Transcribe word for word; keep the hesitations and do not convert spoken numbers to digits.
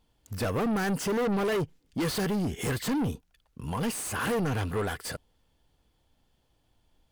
जब मान्छेले मलाई यसरी हेर्छन् नि मलाई साह्रै नराम्रो लाग्छ।